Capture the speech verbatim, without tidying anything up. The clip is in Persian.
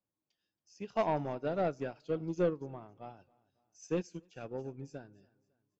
سیخ آماده رو از یخچال میذاره رو منقل، سه سوت کبابو میزنه.